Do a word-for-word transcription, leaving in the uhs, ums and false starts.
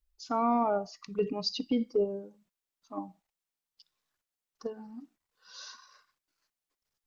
Ça, euh, c'est complètement stupide de, enfin, de-